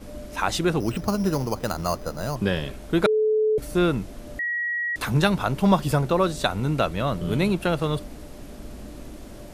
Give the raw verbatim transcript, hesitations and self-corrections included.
사십에서 오십 퍼센트 정도밖에 안 나왔잖아요. 네. 그러니까 X는 당장 반토막 이상 떨어지지 않는다면 음. 은행 입장에서는